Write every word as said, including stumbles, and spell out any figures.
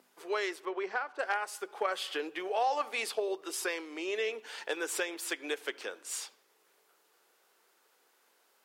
ways, but we have to ask the question, do all of these hold the same meaning and the same significance?